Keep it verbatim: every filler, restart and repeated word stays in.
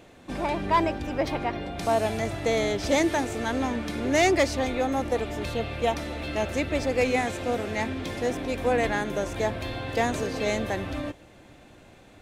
Kanek tiba shaka. Para neste shentan sunano nenga shan yo no teruksu shepya. Ya tipe shaka yan skorunya. Chespi kolerandas ya. Chansu shentan.